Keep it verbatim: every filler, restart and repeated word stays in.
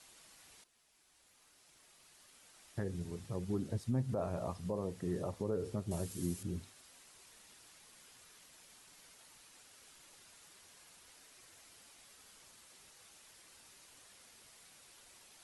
حلو. طب والاسماك بقى اخبارك ايه؟ اخبار الاسماك معاك ايه فيه؟